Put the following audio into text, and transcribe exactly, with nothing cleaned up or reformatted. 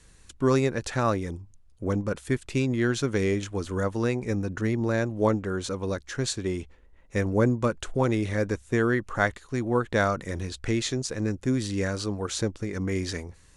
brilliant Italian, when but fifteen years of age, was reveling in the dreamland wonders of electricity, and when but twenty had the theory practically worked out, and his patience and enthusiasm were simply amazing.